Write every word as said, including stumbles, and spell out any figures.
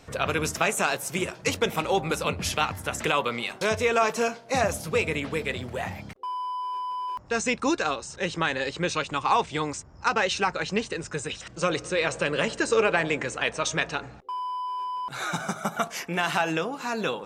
Aber du bist weißer als wir. Ich bin von oben bis unten schwarz, das glaube mir. Hört ihr, Leute? Er ist wiggity wiggity wag. Das sieht gut aus. Ich meine, ich mische euch noch auf, Jungs. Aber ich schlag euch nicht ins Gesicht. Soll ich zuerst dein rechtes oder dein linkes Ei zerschmettern? Na, hallo, hallo.